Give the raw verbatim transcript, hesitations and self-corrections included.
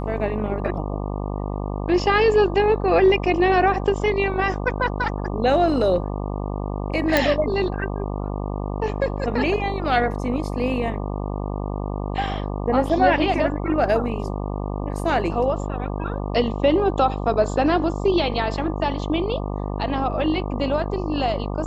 اتفرج عليه النهارده. مش عايزة اصدمك واقول لك ان انا رحت سينما. لا والله. ايه الندالة دي؟ للأسف. طب ليه يعني ما عرفتنيش ليه يعني؟ ده انا اصل سامع عليه هي كلام جت حلو قوي. يخص عليكي. هو الصراحة الفيلم تحفة، بس انا بصي يعني عشان ما تزعليش مني، انا هقول لك دلوقتي ال- القصة